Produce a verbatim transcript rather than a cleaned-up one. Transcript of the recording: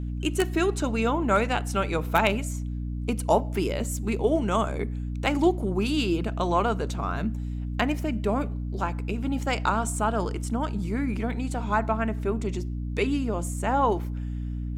It's a filter. We all know that's not your face. It's obvious. We all know. They look weird a lot of the time. And if they don't, like, even if they are subtle, it's not you. You don't need to hide behind a filter. Just be yourself.